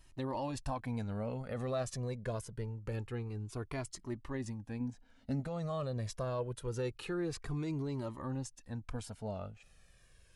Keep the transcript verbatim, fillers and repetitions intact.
They were always talking in the row, everlastingly gossiping, bantering, and sarcastically praising things, and going on in a style which was a curious commingling of earnest and persiflage.